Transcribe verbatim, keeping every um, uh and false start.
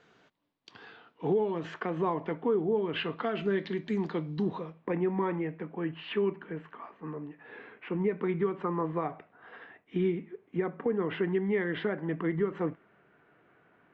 Голос сказал, такой голос, что каждая клетинка духа, понимание такое четкое сказано мне, что мне придется назад. И я понял, что не мне решать, мне придется